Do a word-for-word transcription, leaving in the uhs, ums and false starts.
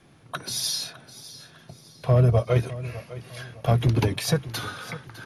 パーレバーアイドル、パーキングブレーキセット。